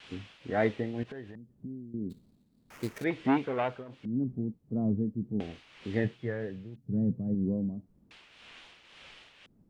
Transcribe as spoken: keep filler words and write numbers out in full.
E aí tem muita gente que, que critica lá a Campina por trazer, tipo, gente que é do trap aí, igual, mano.